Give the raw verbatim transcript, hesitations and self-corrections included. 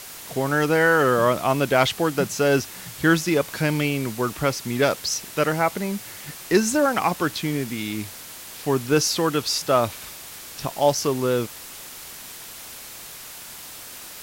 corner there or on the dashboard that says, here's the upcoming WordPress meetups that are happening. Is there an opportunity for this sort of stuff to also live